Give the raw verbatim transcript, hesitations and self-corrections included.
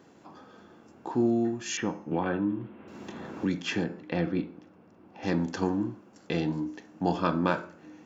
Khoo Seok Wan, Richard Eric Holttum and Mohamed